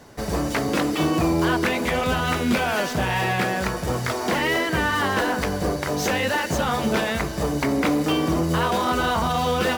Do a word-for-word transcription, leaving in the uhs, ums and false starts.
I think you'll understand when I say that something. I wanna hold you